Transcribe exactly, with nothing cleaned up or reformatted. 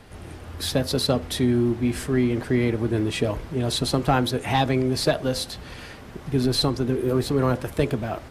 sets us up to be free and creative within the show. You know, so sometimes having the set list gives us something that we don't have to think about.